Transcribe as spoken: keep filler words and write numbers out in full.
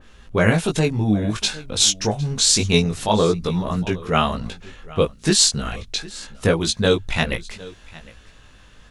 Wherever they moved, a strong singing followed them underground. But this night, there was no panic.